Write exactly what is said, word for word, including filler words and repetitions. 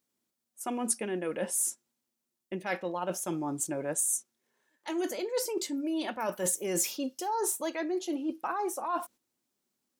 Someone's going to notice. In fact, a lot of someone's notice. And what's interesting to me about this is he does, like I mentioned, he buys off